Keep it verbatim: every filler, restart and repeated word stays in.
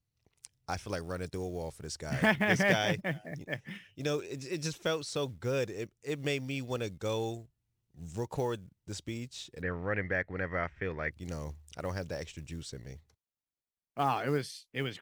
I feel like running through a wall for this guy. This guy, you, you know, it it just felt so good. It it made me want to go record the speech and then running back whenever I feel like, you know, I don't have the extra juice in me. Oh, it was it was